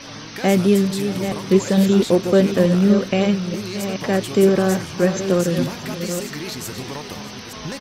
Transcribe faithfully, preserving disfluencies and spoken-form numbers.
Adil recently opened a new Air Karthira restaurant.